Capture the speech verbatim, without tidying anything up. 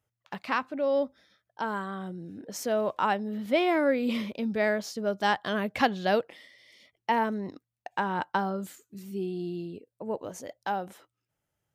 a capital. Um, so I'm very embarrassed about that, and I cut it out. Um, uh, of the what was it of